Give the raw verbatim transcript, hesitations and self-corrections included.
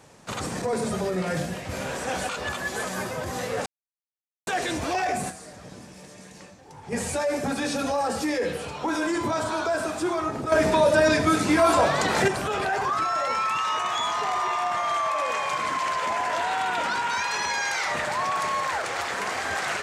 Process of elimination. Second place! His same position last year, with a new personal best of two hundred thirty-four daily boots Gyoza. It's the Megatron!